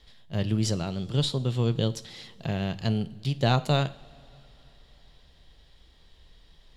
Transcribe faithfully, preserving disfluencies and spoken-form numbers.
Uh, Louise Laan in Brussel bijvoorbeeld. Uh, en die data